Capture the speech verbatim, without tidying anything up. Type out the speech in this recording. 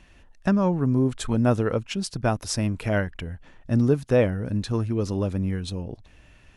Emo removed to another of just about the same character, and lived there until he was eleven years old.